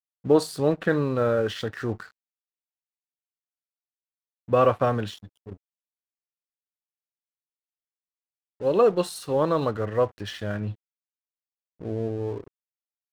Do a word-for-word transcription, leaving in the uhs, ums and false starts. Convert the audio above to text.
بُص، ممكن آه، الشكشوكة، باعرف أعمل الشكشوكة. والله بُص، هو أنا ما جرّبتش يعني و